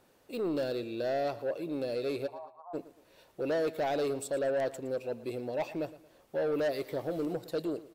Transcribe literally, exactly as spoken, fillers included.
إنا لله وإنا إليه راجعون أولئك عليهم صلوات من ربهم ورحمة وأولئك هم المهتدون.